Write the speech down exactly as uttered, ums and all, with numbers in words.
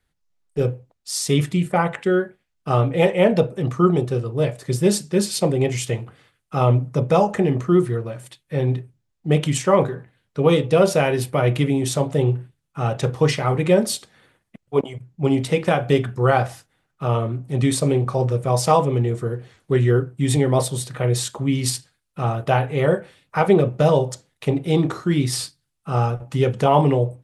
the safety factor um, and, and the improvement of the lift, because this this is something interesting. Um, the belt can improve your lift and make you stronger. The way it does that is by giving you something uh, to push out against. When you when you take that big breath um, and do something called the Valsalva maneuver, where you're using your muscles to kind of squeeze uh, that air, having a belt can increase uh, the abdominal